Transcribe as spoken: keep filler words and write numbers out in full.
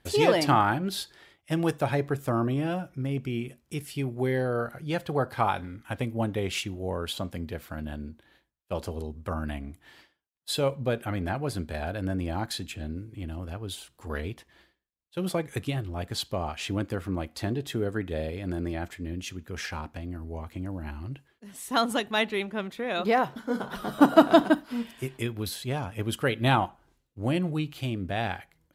healing. At times. And with the hyperthermia, maybe if you wear, you have to wear cotton. I think one day she wore something different and felt a little burning. So, but I mean, that wasn't bad. And then the oxygen, you know, that was great. So it was like, again, like a spa. She went there from like ten to two every day. And then the afternoon she would go shopping or walking around. Sounds like my dream come true. Yeah. it, it was, yeah, it was great. Now, when we came back,